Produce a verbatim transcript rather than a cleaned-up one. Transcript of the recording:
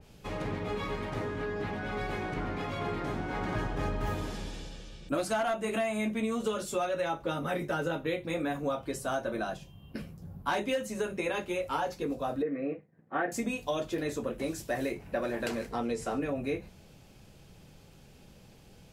नमस्कार, आप देख रहे हैं एएनपी न्यूज और स्वागत है आपका हमारी ताजा अपडेट में। मैं हूं आपके साथ अभिलाष। आईपीएल सीजन तेरह के आज के मुकाबले में आरसीबी और चेन्नई सुपर किंग्स पहले डबल हेडर में आमने सामने होंगे।